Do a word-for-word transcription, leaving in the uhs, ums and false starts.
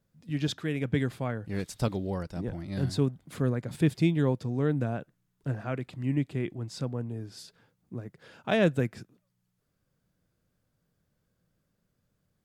you're just creating a bigger fire. Yeah, it's a tug of war at that yeah. point. Yeah. And so for like a fifteen year old to learn that and how to communicate when someone is like, I had like